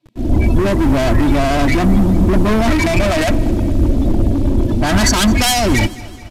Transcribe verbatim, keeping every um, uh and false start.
Iya tiga tiga jam lebih lah, nggak boleh ya, karena santai.